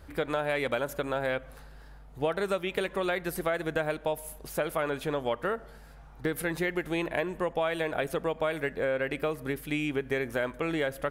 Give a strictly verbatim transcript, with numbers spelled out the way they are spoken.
करना है या बैलेंस करना है। Water is a weak electrolyte justified with the help of self ionization of water. Differentiate between N propyl and isopropyl radicals briefly with their example या